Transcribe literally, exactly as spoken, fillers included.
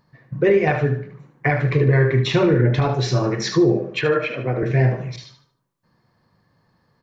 Many Afri- African-American children are taught the song at school, church, or by their families.